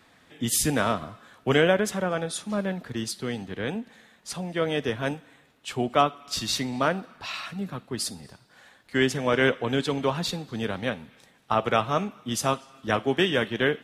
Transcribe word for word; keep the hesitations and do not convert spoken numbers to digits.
있으나 오늘날을 살아가는 수많은 그리스도인들은 성경에 대한 조각 지식만 많이 갖고 있습니다. 교회 생활을 어느 정도 하신 분이라면 아브라함, 이삭, 야곱의 이야기를